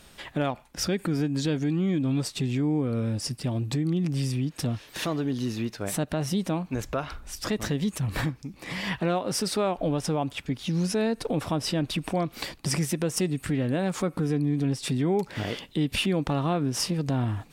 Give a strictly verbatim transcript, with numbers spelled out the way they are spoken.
Alors, c'est vrai que vous êtes déjà venu dans nos studios, euh, c'était en deux mille dix-huit. Fin deux mille dix-huit, ouais. Ça passe vite, hein. N'est-ce pas ? C'est très très vite. Alors, ce soir, on va savoir un petit peu qui vous êtes. On fera aussi un petit point de ce qui s'est passé depuis la dernière fois que vous êtes venu dans les studios. Ouais. Et puis, on parlera aussi d'un